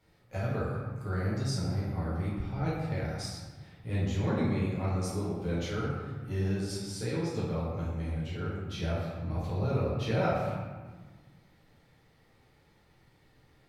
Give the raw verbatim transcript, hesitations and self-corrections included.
ever Grand Design R V podcast. And joining me on this little venture is Sales Development Manager Jeff Muffaletto. Jeff.